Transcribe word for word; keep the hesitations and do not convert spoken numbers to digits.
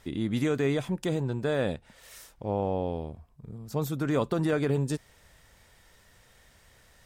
이 미디어데이에 함께 했는데 어, 선수들이 어떤 이야기를 했는지